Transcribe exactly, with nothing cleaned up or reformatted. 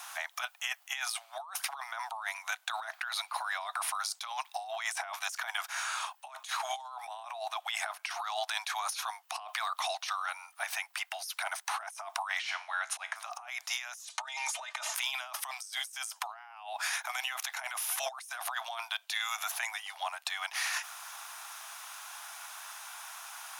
Right? But it is worth remembering that directors and choreographers don't always have this kind of auteur model that we have drilled into us from popular culture and I think people's kind of press operation where it's like the idea springs like Athena from Zeus's brow and then you have to kind of force everyone to do the thing that you want to do. And